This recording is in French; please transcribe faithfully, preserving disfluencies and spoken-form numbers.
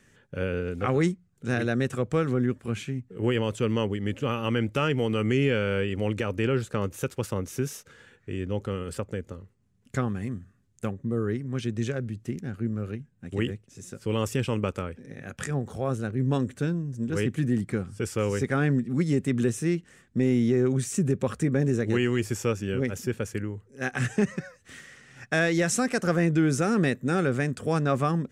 Euh, donc, ah oui? La, oui. la métropole va lui reprocher? Oui, éventuellement, oui. Mais tout, en, en même temps, ils vont nommer, euh, ils vont le garder là jusqu'en dix-sept soixante-six, et donc un, un certain temps. Quand même. Donc, Murray. Moi, j'ai déjà habité la rue Murray à Québec. Oui, c'est ça. Sur l'ancien champ de bataille. Après, on croise la rue Moncton. Là, oui. c'est plus délicat. C'est ça, oui. C'est quand même... Oui, il a été blessé, mais il a aussi déporté bien des agressions. Oui, oui, c'est ça. C'est oui. assez, assez lourd. euh, il y a cent quatre-vingt-deux ans maintenant, le vingt-trois novembre